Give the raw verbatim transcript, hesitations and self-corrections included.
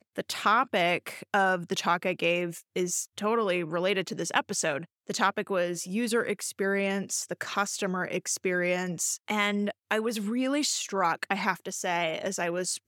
the topic of the talk I gave is totally related to this episode. The topic was user experience, the customer experience. And I was really struck, I have to say, as I was